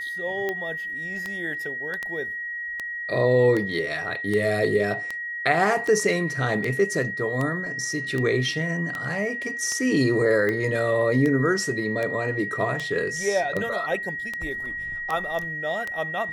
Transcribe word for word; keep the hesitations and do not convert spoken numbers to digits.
so much easier to work with. Oh yeah, yeah, yeah. At the same time, if it's a dorm situation, I could see where, you know, a university might want to be cautious Yeah, no, no, about. I completely agree. I'm I'm not I'm not